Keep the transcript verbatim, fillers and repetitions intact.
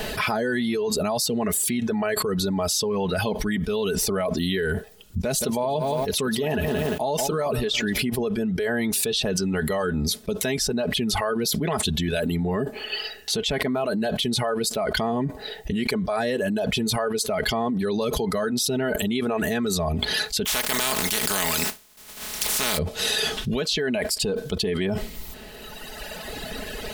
higher yields, and I also want to feed the microbes in my soil to help rebuild it throughout the year. Best of all, it's organic. All throughout history, people have been burying fish heads in their gardens, but thanks to Neptune's Harvest, we don't have to do that anymore. So check them out at neptunes harvest dot com, and you can buy it at neptunes harvest dot com, your local garden center, and even on Amazon. So check them out and get growing. So, what's your next tip, Batavia?